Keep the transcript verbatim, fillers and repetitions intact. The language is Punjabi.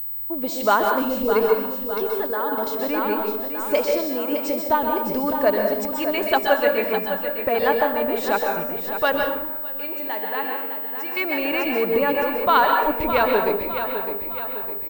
ਉਹ ਵਿਸ਼ਵਾਸ ਨਹੀਂ ਹੋ ਰਿਹਾ ਕਿ ਸਲਾਹ ਮਸ਼ਵਰੇ ਦੇ ਸੈਸ਼ਨ ਮੇਰੀ ਚਿੰਤਾ ਨੂੰ ਦੂਰ ਕਰਨ ਵਿੱਚ ਕਿੰਨੇ ਸਫਲ ਰਹੇ ਹਨ। ਪਹਿਲਾਂ ਤਾਂ ਮੈਨੂੰ ਸ਼ੱਕ ਸੀ, ਪਰ ਇੰਝ ਲੱਗਦਾ ਹੈ ਜਿਵੇਂ ਮੇਰੇ ਮੋਢਿਆਂ ਤੋਂ ਭਾਰ ਉੱਠ ਗਿਆ ਹੋਵੇ।